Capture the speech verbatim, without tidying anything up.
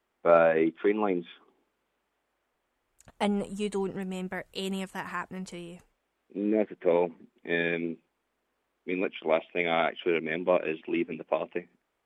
by train lines. And you don't remember any of that happening to you? Not at all. Um, I mean, literally the last thing I actually remember is leaving the party.